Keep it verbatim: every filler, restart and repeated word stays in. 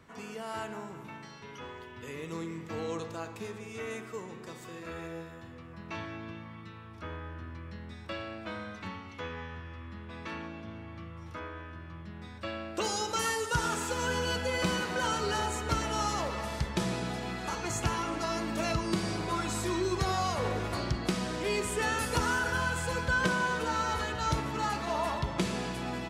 Piano e no importa qué viejo café. Toma el vaso y le tiemblan las manos, apestando entre humo y sudor, y se agarra a su tabla de náufrago